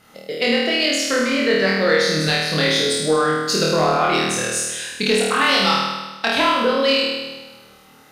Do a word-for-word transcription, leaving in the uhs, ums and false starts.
And the thing is, for me, the declarations and explanations were to the broad audiences because I am a accountability